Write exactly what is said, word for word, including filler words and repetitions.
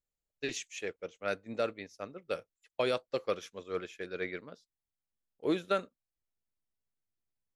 hiçbir şeye karışmaz. Yani dindar bir insandır da hayatta karışmaz, öyle şeylere girmez. O yüzden